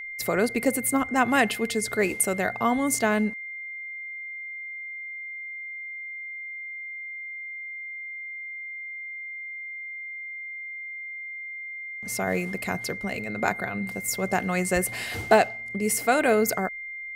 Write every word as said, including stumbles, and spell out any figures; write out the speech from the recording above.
photos because it's not that much, which is great. So they're almost done. Sorry, the cats are playing in the background. That's what that noise is. But these photos are